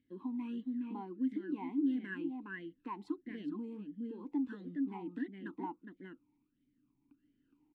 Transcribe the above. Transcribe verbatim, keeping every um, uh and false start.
Hôm nay, mời quý thính giả nghe bài, nghe bài Cảm xúc vẹn nguyên của tinh thần ngày Tết độc lập.